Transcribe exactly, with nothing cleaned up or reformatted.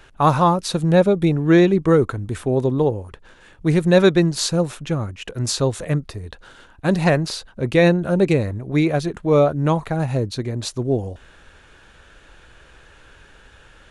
Our hearts have never been really broken before the Lord. We have never been self-judged and self-emptied, and hence, again and again, we as it were knock our heads against the wall.